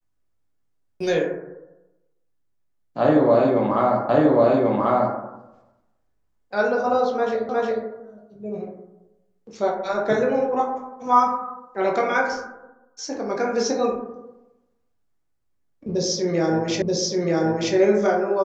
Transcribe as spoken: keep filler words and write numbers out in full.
اثنين. ايوه ايوه معاه، ايوه ايوه معاه. قال لي خلاص ماشي ماشي، كلمهم. فكلمهم وراح معاه. انا كان معاك سكن، مكان في سكن. بس يعني مش بس يعني مش هينفع ان هو